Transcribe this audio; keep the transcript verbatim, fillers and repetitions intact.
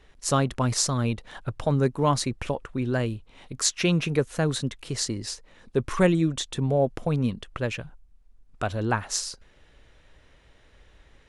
Side by side upon the grassy plot we lay, exchanging a thousand kisses, the prelude to more poignant pleasure. But alas!